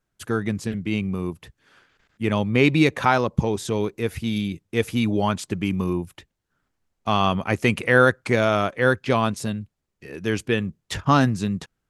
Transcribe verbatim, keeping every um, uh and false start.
Girgensons being moved. You know, maybe a Kyle Okposo if he if he wants to be moved. Um, I think Eric uh, Erik Johnson. There's been tons and